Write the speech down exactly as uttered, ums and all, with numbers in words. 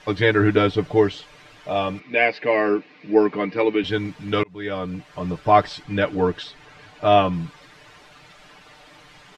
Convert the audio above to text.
Alexander, who does, of course, um, NASCAR work on television, notably on, on the Fox networks. Um,